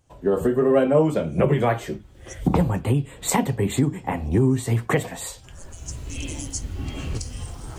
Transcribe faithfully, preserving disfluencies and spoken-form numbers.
You're a frequent red nose and nobody likes you. Then one day, Santa picks you and you say Christmas.